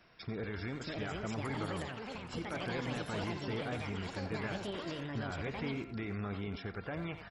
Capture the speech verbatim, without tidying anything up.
Режим шляхам выбараў. Ці патрэбныя пазіцыі адзінай кандыдат? На гэты ды і многія іншыя пытанні